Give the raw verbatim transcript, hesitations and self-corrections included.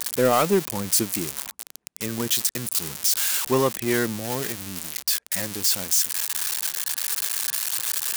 There are other points of view in which its influence will appear more immediate and decisive.